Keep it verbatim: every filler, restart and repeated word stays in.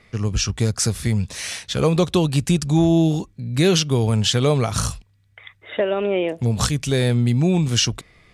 שלו בשוקי הכספים. שלום דוקטור גיתית גור גרשגורן, שלום לך. שלום יאיר. מומחית למימון ושוק...